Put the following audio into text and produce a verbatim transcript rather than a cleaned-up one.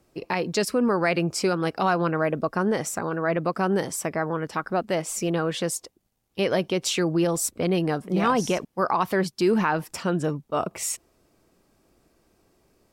I just when we're writing too, I'm like, oh, I want to write a book on this. I want to write a book on this. Like, I want to talk about this. You know, it's just, it like gets your wheel spinning of now yes. I get where authors do have tons of books.